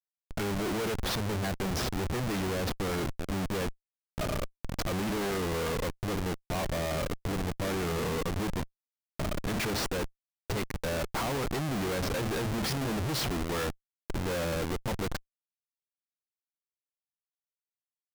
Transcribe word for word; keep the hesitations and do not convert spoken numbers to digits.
I mean, what if something happens within the U S where we get uh, a leader or a political, uh, political party or a group of uh, interests that take uh, power in the U S, as, as we've seen in history, where the republic